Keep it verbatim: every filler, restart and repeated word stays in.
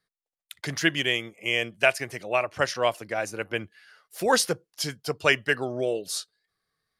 contributing, and that's going to take a lot of pressure off the guys that have been forced to, to, to play bigger roles